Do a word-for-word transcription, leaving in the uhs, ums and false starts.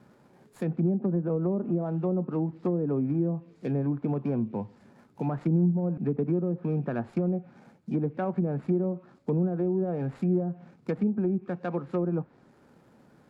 Sentimientos de dolor y abandono producto de lo vivido en el último tiempo, como asimismo el deterioro de sus instalaciones y el estado financiero con una deuda vencida que a simple vista está por sobre los